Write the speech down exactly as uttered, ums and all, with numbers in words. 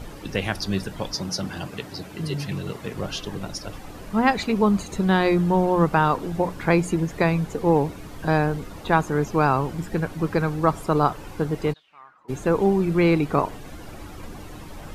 they have to move the plots on somehow, but it was a, it did feel a little bit rushed, all of that stuff. I actually wanted to know more about what Tracy was going to, or um, Jazza as well, was going to, we're going to rustle up for the dinner party. So all we really got